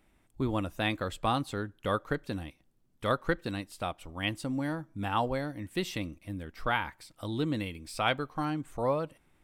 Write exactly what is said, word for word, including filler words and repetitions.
We want to thank our sponsor, Dark Kryptonite. Dark Kryptonite stops ransomware, malware, and phishing in their tracks, eliminating cybercrime, fraud,